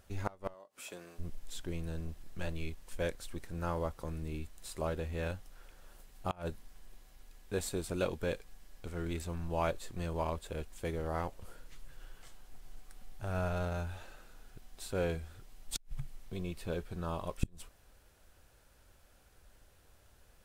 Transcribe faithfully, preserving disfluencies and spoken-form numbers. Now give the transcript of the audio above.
we have our option screen and menu fixed, we can now work on the slider here. Uh, this is a little bit of a reason why it took me a while to figure out. Uh, so we need to open our options.